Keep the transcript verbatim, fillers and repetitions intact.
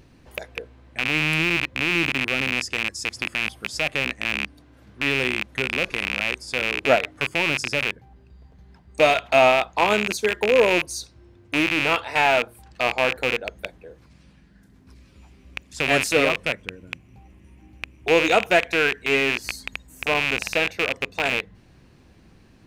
vector. And we need we need to be running this game at sixty frames per second and really good looking, right? So right. performance is everything. But uh, on the Spherical Worlds, we do not have a hard-coded up vector. So what's so, the up vector then? Well, the up vector is from the center of the planet